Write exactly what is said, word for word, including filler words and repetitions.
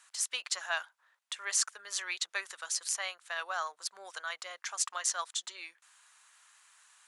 To speak to her, to risk the misery to both of us of saying farewell, was more than I dared trust myself to do.